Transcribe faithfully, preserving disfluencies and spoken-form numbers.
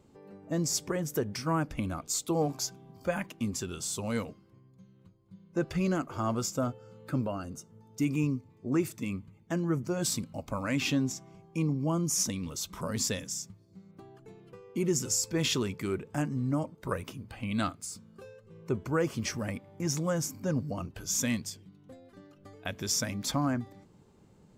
and spreads the dry peanut stalks back into the soil. The peanut harvester combines digging, lifting, and reversing operations in one seamless process. It is especially good at not breaking peanuts. The breakage rate is less than one percent. At the same time,